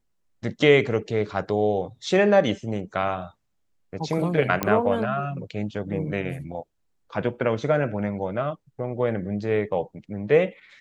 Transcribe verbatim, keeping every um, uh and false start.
늦게 그렇게 가도 쉬는 날이 있으니까 어, 친구들 그러네요. 만나거나 뭐 그러면, 개인적인 네, 네, 네. 뭐 가족들하고 시간을 보낸 거나 그런 거에는 문제가 없는데